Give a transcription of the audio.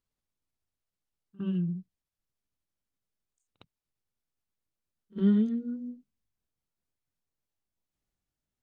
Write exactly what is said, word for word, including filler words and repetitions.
うん。うーん。